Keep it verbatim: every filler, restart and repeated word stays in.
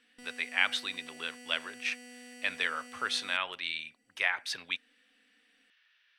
that they absolutely need to live, leverage, and there are personality gaps and weak